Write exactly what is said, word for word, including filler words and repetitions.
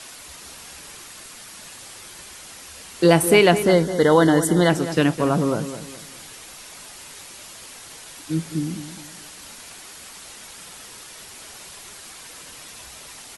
La sé, la sé, pero bueno, decime las opciones por las dudas. Uh-huh.